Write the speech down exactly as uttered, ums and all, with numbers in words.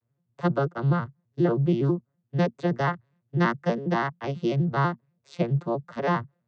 ꯊꯕꯛ ꯑꯃ ꯂꯧꯕꯤꯌꯨ ꯅꯠꯇ꯭ꯔꯒ ꯅꯥꯀꯟꯗ ꯑꯍꯦꯟꯕ ꯁꯦꯟꯊꯣꯛ ꯈꯔ